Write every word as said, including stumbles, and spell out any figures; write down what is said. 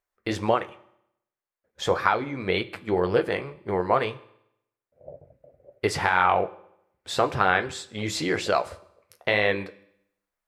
is money. So how you make your living, your money, is how sometimes you see yourself. And